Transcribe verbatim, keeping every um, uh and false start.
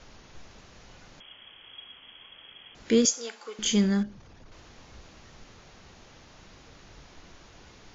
Песни Кучина.